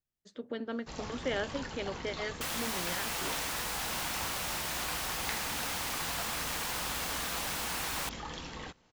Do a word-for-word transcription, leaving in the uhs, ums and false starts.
Tú cuéntame cómo se hace y que no quede así como muy ácido.